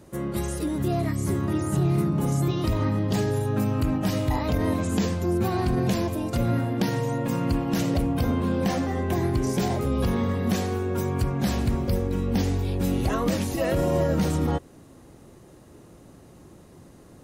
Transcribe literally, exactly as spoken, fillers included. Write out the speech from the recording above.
Si hubiera suficientes días para decir tus maravillas, la comida no alcanzaría. Y aún el cielo es más